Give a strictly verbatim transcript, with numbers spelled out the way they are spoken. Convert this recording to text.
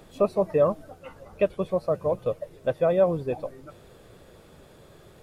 soixante et un quatre cent cinquante La Ferrière-aux-Étangs